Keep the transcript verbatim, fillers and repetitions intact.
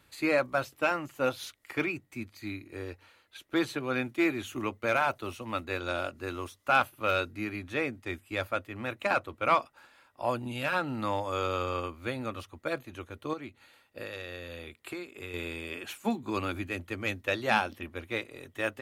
si è abbastanza scritici eh, spesso e volentieri sull'operato insomma della, dello staff dirigente, chi ha fatto il mercato, però ogni anno eh, vengono scoperti giocatori eh, che eh, sfuggono evidentemente agli altri, perché eh, te